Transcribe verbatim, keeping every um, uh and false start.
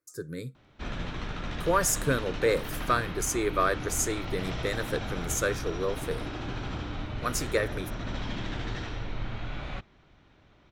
me. Twice Colonel Beth phoned to see if I had received any benefit from the social welfare. Once he gave me